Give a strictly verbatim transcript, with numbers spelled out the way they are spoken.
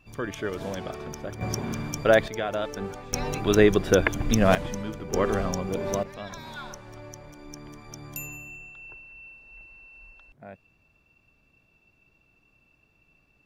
Pretty sure it was only about ten seconds. But I actually got up and was able to, you know, actually move the board around a little bit. It was a lot of fun.